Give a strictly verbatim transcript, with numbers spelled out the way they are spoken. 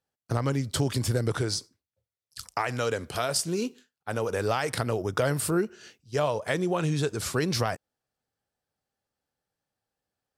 and I'm only talking to them because I know them personally. I know what they're like. I know what we're going through. Yo, anyone who's at the Fringe right